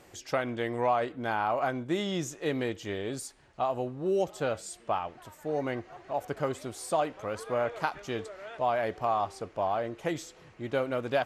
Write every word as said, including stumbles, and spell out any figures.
It's trending right now, and these images of a water spout forming off the coast of Cyprus were captured by a passerby. In case you don't know the definition,